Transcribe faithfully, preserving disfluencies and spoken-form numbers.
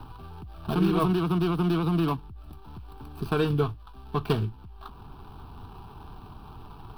Sono vivo, sono vivo, sono vivo, sono vivo, sono vivo. Sto salendo. Ok.